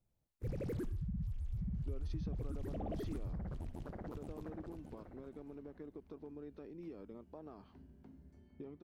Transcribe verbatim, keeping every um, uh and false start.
Dari sisa peradaban manusia, pada tahun dua ribu empat mereka menembak helikopter pemerintah India dengan panah. Yang